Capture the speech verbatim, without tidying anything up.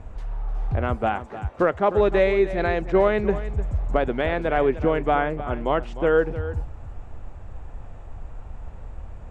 And I'm back for a couple of days, and I am joined by the man that I was joined by on March third.